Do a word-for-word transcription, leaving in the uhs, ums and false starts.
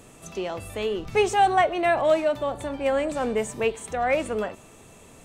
D L C. Be sure to let me know all your thoughts and feelings on this week's stories, and let's